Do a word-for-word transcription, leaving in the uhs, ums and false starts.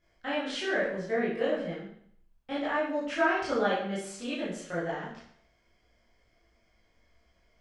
I am sure it was very good of him, and I will try to like Miss Stevens for that.